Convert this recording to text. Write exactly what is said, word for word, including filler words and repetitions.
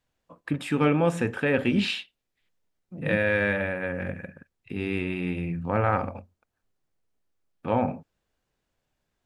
Culturellement, c'est très riche. Euh, et voilà. Bon,